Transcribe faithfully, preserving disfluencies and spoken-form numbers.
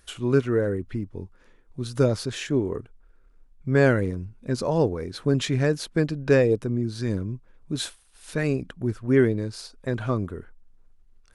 to literary people was thus assured. Marian, as always, when she had spent a day at the museum, was faint with weariness and hunger.